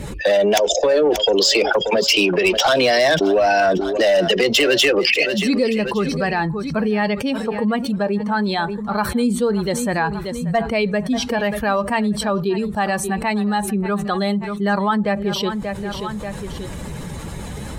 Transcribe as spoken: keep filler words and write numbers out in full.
ناوخۆی و پۆلیسی حکوومەتی بریتانیایە و دەبێت جێبەجێ بکرێت. جگەل لە کۆچبەران بڕیارەکەی حکوومەتی بەریتانیا ڕەخنەی زۆری لەسەرا، بە تایبەتیش کە ڕێکخراوەکانی چاودێری و پاراستنەکانی مافی مرۆڤ دەڵێن لە ڕواندا پێشێت.